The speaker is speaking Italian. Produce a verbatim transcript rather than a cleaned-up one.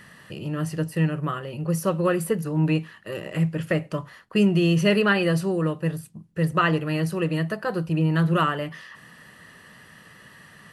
in una situazione normale. In questo apocalisse zombie eh, è perfetto. Quindi se rimani da solo per, per sbaglio, rimani da solo e vieni attaccato, ti viene naturale